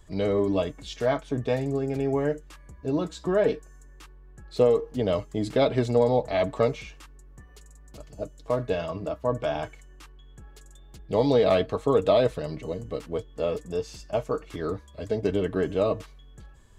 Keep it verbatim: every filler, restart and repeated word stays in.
No like straps are dangling anywhere. It looks great. So, you know, he's got his normal ab crunch. Not that far down, that far back. Normally I prefer a diaphragm joint, but with uh, this effort here, I think they did a great job.